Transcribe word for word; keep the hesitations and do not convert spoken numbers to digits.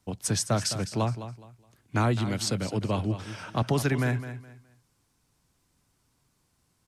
o cestách svetla, nájdime v sebe odvahu a pozrime,